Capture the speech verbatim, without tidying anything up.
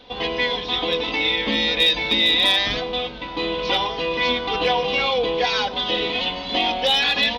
Music when you hear it in the air. Some people don't know God's name. Feel down in